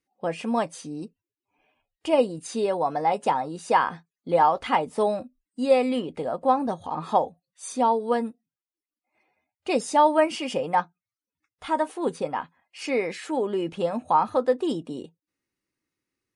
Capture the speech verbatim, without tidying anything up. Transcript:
我是莫奇。这一期我们来讲一下辽太宗耶律德光的皇后萧温。这萧温是谁呢？他的父亲呢是述律平皇后的弟弟。